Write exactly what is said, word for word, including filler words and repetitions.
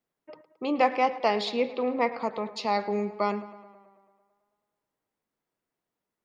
Mind a ketten sírtunk meghatottságunkban.